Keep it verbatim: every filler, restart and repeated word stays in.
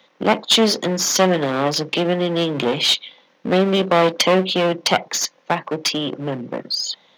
Lectures and seminars are given in English, mainly by Tokyo Tech's faculty members.